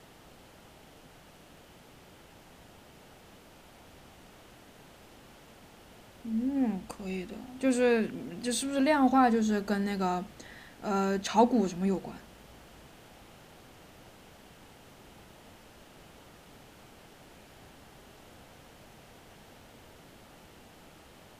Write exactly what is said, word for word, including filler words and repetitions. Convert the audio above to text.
嗯，可以的，就是这是不是量化就是跟那个呃炒股什么有关？